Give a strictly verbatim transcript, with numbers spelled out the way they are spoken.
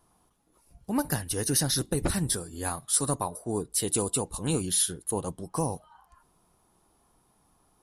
我们感觉就像是背叛者一样，受到保护且就救朋友一事做得不够。